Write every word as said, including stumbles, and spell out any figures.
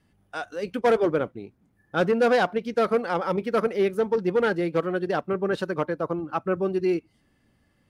একটু পরে বলবেন আপনি। দিনদা ভাই আপনি কি তখন, আমি কি তখন এই এক্সাম্পল দিব না যে এই ঘটনা যদি আপনার বোনের সাথে ঘটে তখন আপনার বোন যদি